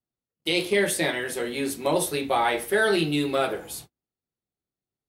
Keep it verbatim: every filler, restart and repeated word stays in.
Daycare centers are used mostly by fairly new mothers.